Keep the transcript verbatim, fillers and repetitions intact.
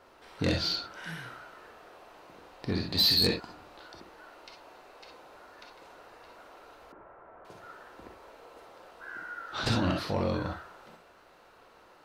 Yes. This, this is it. I don't want to fall over.